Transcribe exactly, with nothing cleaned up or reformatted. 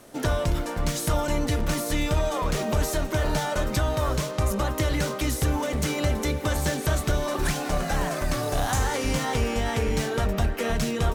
Sono in depressione, vuoi sempre la ragione, sbatti gli occhi su e dile di qua senza stop. Ai ai ai, la bacca di la